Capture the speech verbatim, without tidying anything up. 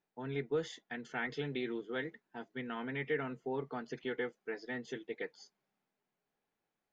Only Bush and Franklin D. Roosevelt have been nominated on four consecutive presidential tickets.